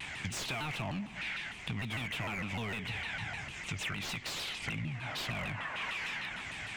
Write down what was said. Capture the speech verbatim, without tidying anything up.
Start on to try to avoid the three six thing. So